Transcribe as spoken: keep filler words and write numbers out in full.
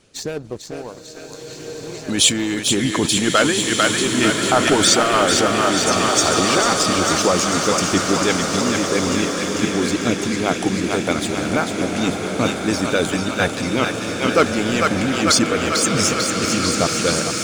Monsieur Kerry continue à parler. À cause ça, ça, ça, ça déjà, si je peux choisir une quantité de problèmes et bien déterminés qui posent entre la communauté internationale, là, ou bien entre les États-Unis et l'Iran, nous avons bien pour nous aussi, par exemple, si nous avons